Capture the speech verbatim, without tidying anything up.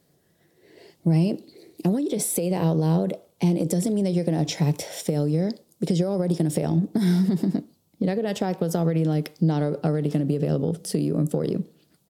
right? I want you to say that out loud. And it doesn't mean that you're going to attract failure, because you're already going to fail. You're not going to attract what's already like not already going to be available to you and for you.